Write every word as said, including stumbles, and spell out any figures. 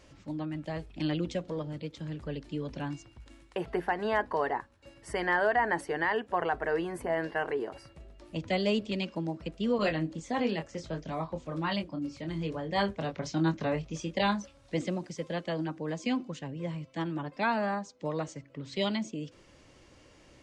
fundamental en la lucha por los derechos del colectivo trans. Estefanía Cora, senadora nacional por la provincia de Entre Ríos. Esta ley tiene como objetivo garantizar el acceso al trabajo formal en condiciones de igualdad para personas travestis y trans. Pensemos que se trata de una población cuyas vidas están marcadas por las exclusiones y discriminaciones